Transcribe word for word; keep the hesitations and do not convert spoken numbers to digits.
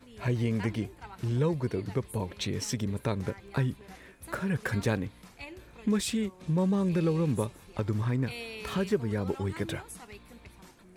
ꯍꯌꯦꯡꯗꯒꯤ ꯂꯧꯒꯗꯧꯔꯤꯕ ꯄꯥꯎ-ꯆꯦ ꯑꯁꯤꯒꯤ ꯃꯇꯥꯡꯗ ꯑꯩ ꯈꯔ ꯈꯟꯖꯥꯟꯅꯩ꯫ ꯃꯁꯤ ꯃꯃꯥꯡꯗ ꯂꯧꯔꯝꯕ ꯑꯗꯨꯝꯍꯥꯏꯅ ꯊꯥꯖꯕ ꯌꯥꯕ ꯑꯣꯏꯒꯗ꯭ꯔꯥ?